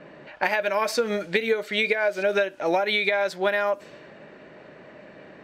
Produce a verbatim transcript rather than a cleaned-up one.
I have an awesome video for you guys. I know that a lot of you guys went out